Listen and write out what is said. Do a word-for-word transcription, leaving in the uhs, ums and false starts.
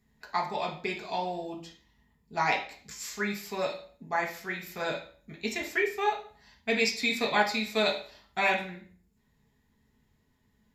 I've got a big old, like, three foot by three foot. Is it three foot? Maybe it's two foot by two foot. Um,